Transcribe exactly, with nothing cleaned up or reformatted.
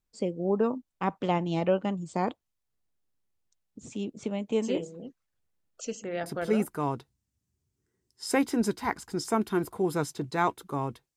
seguro, a planear, organizar. ¿Sí, sí me entiendes? Sí, sí, sí, de acuerdo. To please God. Satan's attacks can sometimes cause us to doubt God